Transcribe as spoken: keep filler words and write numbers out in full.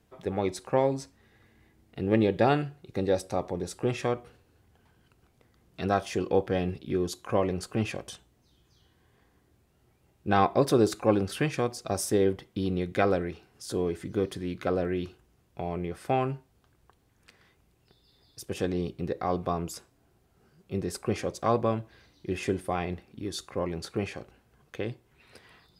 the more it scrolls. And when you're done, you can just tap on the screenshot and that should open your scrolling screenshot. Now, also the scrolling screenshots are saved in your gallery. So if you go to the gallery on your phone, especially in the albums, in the screenshots album, you should find your scrolling screenshot. Okay.